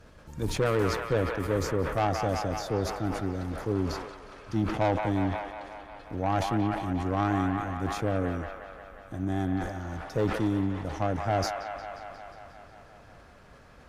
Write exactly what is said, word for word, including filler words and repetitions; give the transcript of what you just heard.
The cherry is picked. It goes through a process at source country that includes depulping, washing and drying of the cherry, and then uh, taking the hard husk